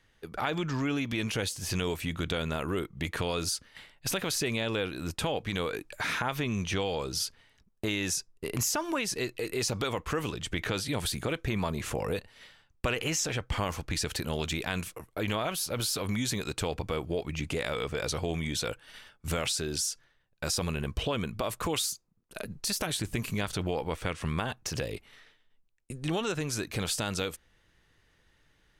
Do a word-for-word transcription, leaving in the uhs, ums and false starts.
I would really be interested to know if you go down that route, because it's like I was saying earlier at the top, you know, having Jaws is, in some ways, it, it's a bit of a privilege, because, you know, obviously you've got to pay money for it, but it is such a powerful piece of technology. And, you know, I was, I was sort of musing at the top about what would you get out of it as a home user versus as someone in employment. But of course, just actually thinking after what I've heard from Matt today, one of the things that kind of stands out